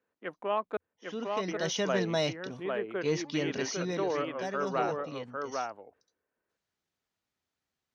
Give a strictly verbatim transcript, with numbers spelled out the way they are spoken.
Surge el taller del maestro, que es quien recibe los encargos de los clientes.